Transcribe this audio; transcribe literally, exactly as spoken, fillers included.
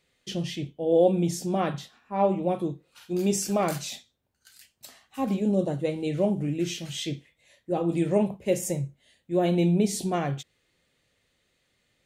relationship or mismatch, how you want to mismatch. How do you know that you are in a wrong relationship? You are with the wrong person. You are in a mismatch.